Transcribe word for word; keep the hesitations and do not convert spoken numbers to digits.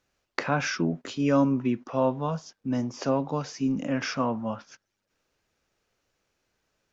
Kaŝu kiom vi povos, mensogo sin elŝovos.